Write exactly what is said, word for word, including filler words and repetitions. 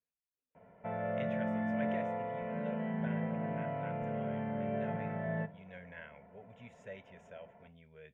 Interesting. So I guess if you look back at that time and knowing what you know now, what would you say to yourself when you were